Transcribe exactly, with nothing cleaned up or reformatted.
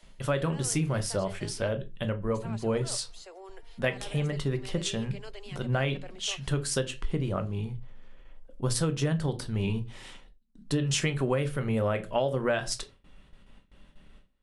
If I don't deceive myself, she said, in a broken voice, that came into the kitchen the night she took such pity on me, was so gentle to me, didn't shrink away from me like all the rest.